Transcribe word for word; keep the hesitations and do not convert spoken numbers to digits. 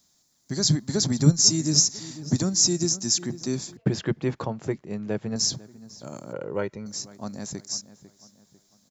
Because we because we don't see this we don't see this descriptive prescriptive conflict in Levinas' uh, writings on ethics.